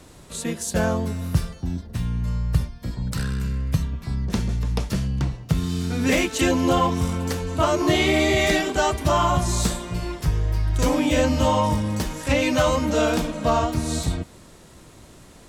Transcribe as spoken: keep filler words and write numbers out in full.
zichzelf. Weet je nog wanneer dat was, toen je nog geen ander was?